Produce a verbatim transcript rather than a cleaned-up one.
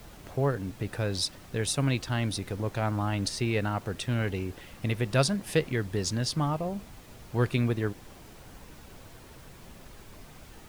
important, because there's so many times you could look online, see an opportunity, and if it doesn't fit your business model, working with your